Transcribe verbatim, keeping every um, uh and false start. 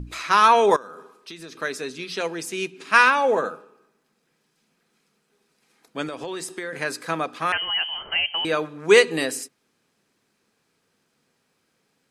Power. Jesus Christ says, you shall receive power when the Holy Spirit has come upon you, be a witness